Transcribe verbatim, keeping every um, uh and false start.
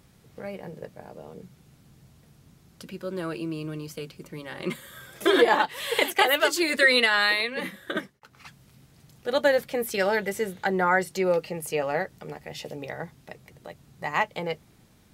right under the brow bone. Do people know what you mean when you say two three nine? Yeah. It's kind of a two three nine. Little bit of concealer. This is a NARS Duo Concealer. I'm not going to show the mirror, but like that. And it